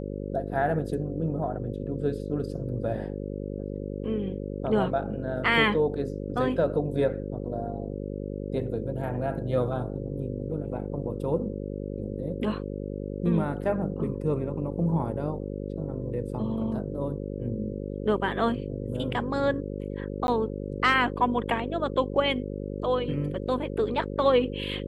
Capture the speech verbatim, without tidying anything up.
đại khái là mình chứng minh với họ là mình chỉ đi du lịch xong mình về. Ừ, hoặc là bạn uh, à, photo cái giấy ơi. tờ công việc hoặc là tiền gửi ngân hàng ra thật nhiều vào thì cũng nhìn cũng biết là bạn không bỏ trốn kiểu thế. Được. Nhưng ừ. mà chắc là bình thường thì nó nó không hỏi đâu, chắc là mình đề phòng ừ. cẩn thận thôi. Ừ. Được bạn ơi, ừ. xin cảm ơn. Ồ, à còn một cái nữa mà tôi quên, tôi ừ. tôi phải tự nhắc tôi